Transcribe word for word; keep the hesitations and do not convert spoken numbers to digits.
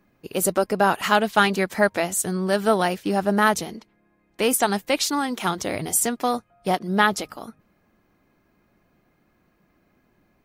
is a book about how to find your purpose and live the life you have imagined, based on a fictional encounter in a simple yet magical